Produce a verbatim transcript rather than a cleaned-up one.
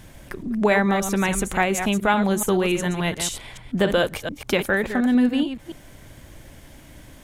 where most of my surprise came from was the ways in which the book differed from the movie.